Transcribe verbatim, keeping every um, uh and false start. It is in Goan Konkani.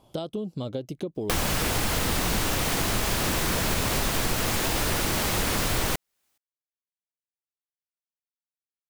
तातूंत म्हाका तिका पळोवंक